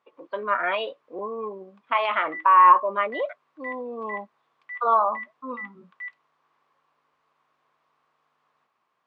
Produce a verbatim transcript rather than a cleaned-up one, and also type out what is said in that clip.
ปลูกต้นไม้ อืม ให้อาหารปลาประมาณเนี้ย อืม ก็ อืม